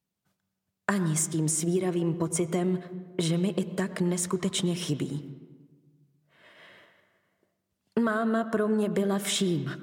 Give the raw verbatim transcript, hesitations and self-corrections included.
Ani s tím svíravým pocitem, že mi i tak neskutečně chybí. Máma pro mě byla vším.